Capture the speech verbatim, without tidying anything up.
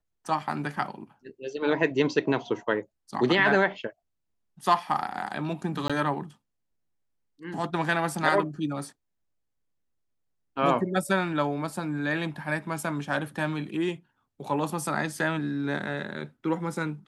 صح، عندك حق والله. لازم الواحد يمسك نفسه شويه، صح ودي عاده عندك وحشه. صح، ممكن تغيرها برضه، مم. تحط مكانها مثلا عاده جرب. مفيده مثلا. اه ممكن مثلا لو مثلا ليالي الامتحانات مثلا مش عارف تعمل ايه وخلاص، مثلا عايز تعمل آه، تروح مثلا